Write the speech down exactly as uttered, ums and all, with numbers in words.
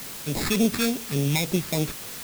and C D C and multifunction.